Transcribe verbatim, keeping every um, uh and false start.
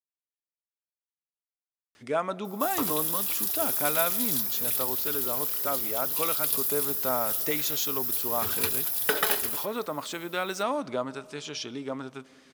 גם הדוגמה היא מאוד מאוד פשוטה, קל להבין, שאתה רוצה לזהות כתב יד, כל אחד כותב את התשע שלו בצורה אחרת, ובכל זאת המחשב יודע לזהות גם את התשע שלי, גם את התשע...